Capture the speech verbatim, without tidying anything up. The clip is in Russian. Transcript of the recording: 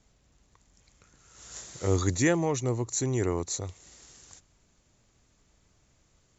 где можно вакцинироваться